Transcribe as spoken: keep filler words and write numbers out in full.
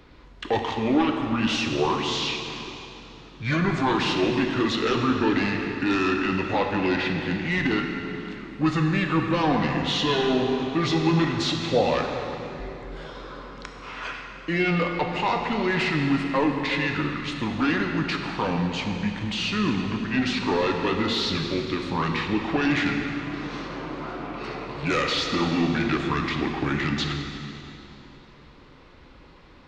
a caloric resource, universal because everybody in the population can eat it, with a meager bounty, so there's a limited supply. In a population without cheaters, the rate at which crumbs would be consumed would be described by this simple differential equation. Yes, there will be differential equations.